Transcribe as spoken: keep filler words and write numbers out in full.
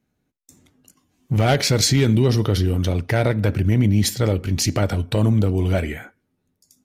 Va exercir en dues ocasions el càrrec de primer ministre del Principat Autònom de Bulgària.